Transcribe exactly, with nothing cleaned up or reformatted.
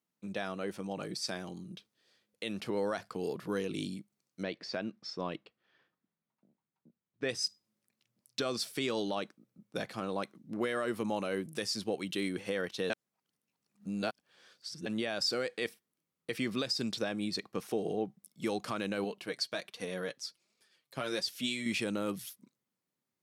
down over mono sound into a record really makes sense. Like, this does feel like they're kind of like, we're over mono, this is what we do, here it is. No. And yeah, so if if you've listened to their music before, you'll kind of know what to expect here. It's kind of this fusion of